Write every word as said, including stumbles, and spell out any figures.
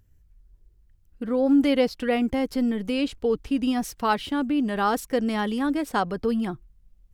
रोम दे रैस्टोरैंटै च निर्देश पोथी दियां सफारशां बी नरास करने आह्लियां गै साबत होइयां।